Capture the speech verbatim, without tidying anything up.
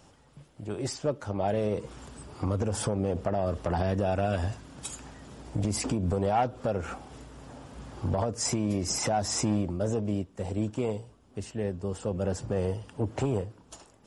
जो इस वक्त हमारे मदरसों में पढ़ा और पढ़ाया जा रहा है, जिसकी बुनियाद पर बहुत सी सियासी मजहबी तहरीकें पिछले दो सौ बरस में उठी हैं,